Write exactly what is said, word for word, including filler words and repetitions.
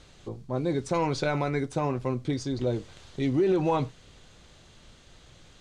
My nigga Tony, shout out my nigga Tony from the Pick Six Label. He really want